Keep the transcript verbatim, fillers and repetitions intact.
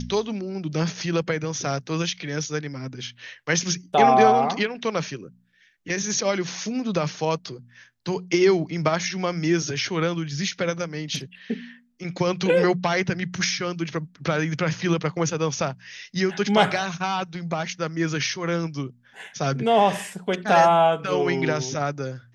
todo mundo na fila pra ir dançar, todas as crianças animadas. Mas tipo, tá. eu, não, eu, não, eu não tô na fila. E aí você olha o fundo da foto, tô eu embaixo de uma mesa, chorando desesperadamente, enquanto o meu pai tá me puxando de pra, pra ir pra fila pra começar a dançar. E eu tô, tipo, Mas... agarrado embaixo da mesa, chorando, sabe? Nossa, coitado! Cara, é tão engraçada.